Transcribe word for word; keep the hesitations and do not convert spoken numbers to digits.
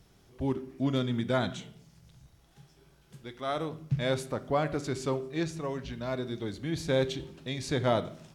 por unanimidade. Declaro esta quarta sessão extraordinária de dois mil e sete encerrada.